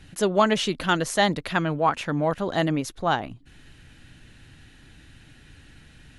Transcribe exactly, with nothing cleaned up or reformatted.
It's a wonder she'd condescend to come and watch her mortal enemies play.